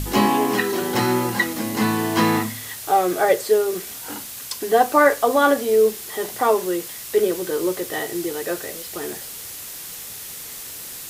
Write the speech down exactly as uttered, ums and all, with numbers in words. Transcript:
Um, alright, so that part, a lot of you have probably been able to look at that and be like, okay, he's playing this.